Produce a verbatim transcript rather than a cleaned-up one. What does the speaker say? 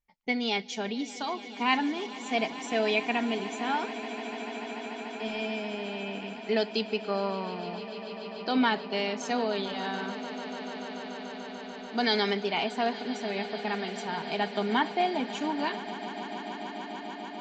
Tenía chorizo, carne, cere- cebolla caramelizada, eh, lo típico, tomate, cebolla. Bueno, no, mentira, esa vez la cebolla fue caramelizada. Era tomate, lechuga,